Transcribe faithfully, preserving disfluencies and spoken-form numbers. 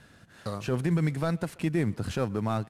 שעובדים במגוון תפקידים, תחשוב, במערכת